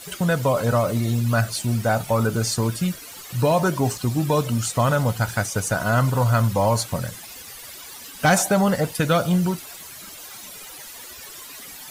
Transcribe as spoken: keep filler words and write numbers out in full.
تونه با ارائه این محصول در قالب صوتی باب گفتگو با دوستان متخصص امر رو هم باز کنه. قصدمون ابتدا این بود